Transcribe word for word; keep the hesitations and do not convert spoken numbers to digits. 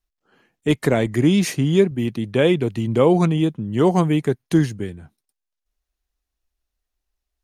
Ik krij griis hier by it idee dat dyn dogenieten njoggen wike thús binne.